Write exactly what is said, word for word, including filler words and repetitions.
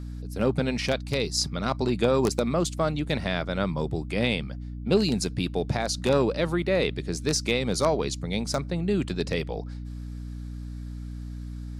It's an open and shut case. Monopoly Go is the most fun you can have in a mobile game. Millions of people pass Go every day because this game is always bringing something new to the table.